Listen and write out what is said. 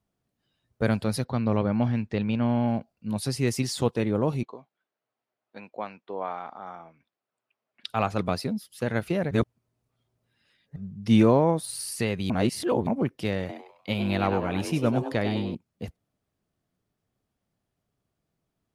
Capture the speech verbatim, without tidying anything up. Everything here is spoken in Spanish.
Pero entonces cuando lo vemos en términos, no sé si decir soteriológicos, en cuanto a, a, a la salvación se refiere, Dios se dio ahí, ¿no? Porque en el Apocalipsis vemos que hay